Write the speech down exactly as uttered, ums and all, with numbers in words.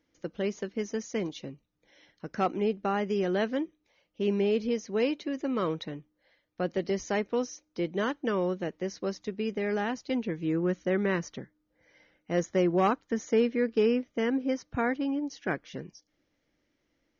the place of his ascension. Accompanied by the eleven, he made his way to the mountain, but the disciples did not know that this was to be their last interview with their Master. As they walked, the Savior gave them his parting instructions.